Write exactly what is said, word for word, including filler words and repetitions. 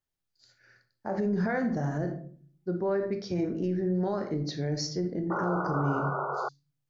Having heard that, the boy became even more interested in alchemy.